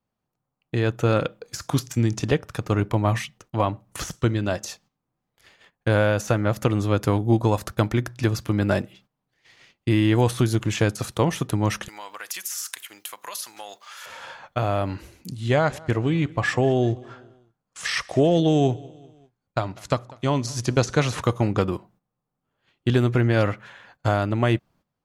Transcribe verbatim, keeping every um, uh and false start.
И это искусственный интеллект, который поможет вам вспоминать. Сами авторы называют его Google автокомплект для воспоминаний. И его суть заключается в том, что ты можешь к нему обратиться с каким-нибудь вопросом, мол, э, я впервые пошел в школу, там, в так... и он за тебя скажет, в каком году. Или, например, э, на моей